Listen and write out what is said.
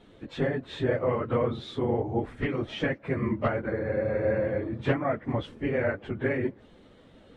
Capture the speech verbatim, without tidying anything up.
The church, uh, or those who, who feel shaken by the general atmosphere today,